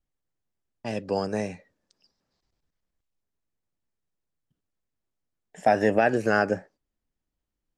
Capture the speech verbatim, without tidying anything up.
É bom, né? Fazer vários nada.